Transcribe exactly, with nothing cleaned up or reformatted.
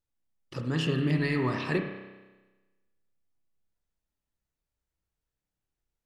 طب ماشي، المهنة ايه، هو هيحارب؟